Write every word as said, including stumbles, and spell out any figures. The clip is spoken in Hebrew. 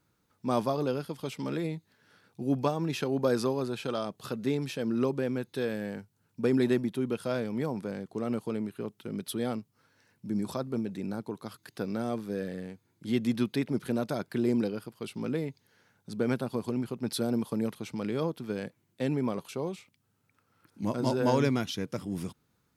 המעבר לרכב חשמלי, רובם נשארו באזור הזה של הפחדים שהם לא באמת אה, באים לידי ביטוי בחיי היום-יום, וכולנו יכולים לחיות מצוין. במיוחד במדינה כל כך קטנה וידידותית מבחינת האקלים לרכב חשמלי, אז באמת אנחנו יכולים לחיות מצוין עם מכוניות חשמליות, ואין ממה לחשוש. מה, אז, מה, מה עולה מהשטח?